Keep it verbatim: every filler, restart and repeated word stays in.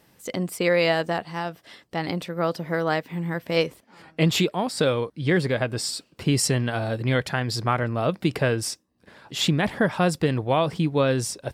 in Syria that have been integral to her life and her faith. And she also, years ago, had this piece in uh, the New York Times' Modern Love because she met her husband while he was a